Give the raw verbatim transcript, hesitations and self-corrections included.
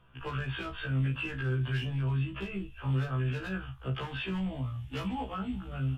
Professeur, c'est un métier de, de générosité envers les élèves, d'attention, d'amour, hein.